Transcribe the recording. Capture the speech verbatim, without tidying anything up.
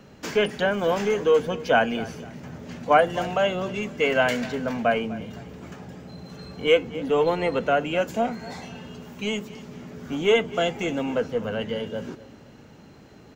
के टर्न होंगे दो सौ चालीस। कॉइल लंबाई होगी तेरह इंच लंबाई में। एक लोगों ने बता दिया था कि ये पैंतीस नंबर से भरा जाएगा।